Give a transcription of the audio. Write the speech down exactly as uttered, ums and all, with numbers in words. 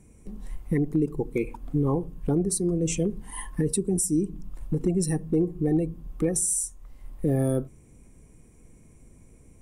and click OK. Now run the simulation, and as you can see, nothing is happening when I press uh,